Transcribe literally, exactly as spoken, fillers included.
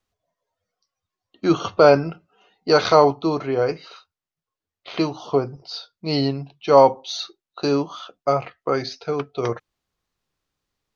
Uwchben, Iachawdwriaeth, Lluwchwynt, un, Jobs, Cylch, Arfbais Tewdwr.